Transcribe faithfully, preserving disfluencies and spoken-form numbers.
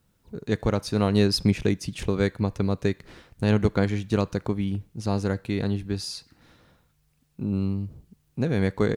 jako racionálně smýšlející člověk, matematik, najednou dokážeš dělat takový zázraky, aniž bys, mm, nevím, jako